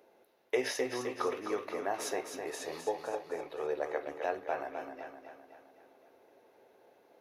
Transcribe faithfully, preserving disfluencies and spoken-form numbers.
Es el único río que nace y desemboca dentro de la capital panameña.